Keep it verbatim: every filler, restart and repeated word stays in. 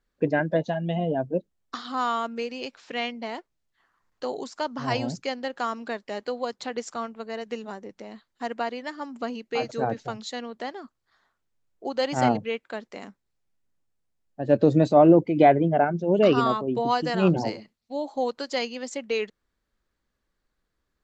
कोई जान पहचान में है या फिर? हाँ, मेरी एक फ्रेंड है, तो उसका हाँ भाई हाँ। उसके अंदर काम करता है, तो वो अच्छा डिस्काउंट वगैरह दिलवा देते हैं हर बारी ना। हम वहीं पे जो अच्छा भी अच्छा। फंक्शन होता है ना, उधर ही हाँ। सेलिब्रेट करते हैं। अच्छा, तो उसमें सौ लोग की गैदरिंग आराम से हो जाएगी ना, हाँ, कोई बहुत दिक्कत नहीं आराम ना से। होगा? वो हो तो जाएगी वैसे डेढ़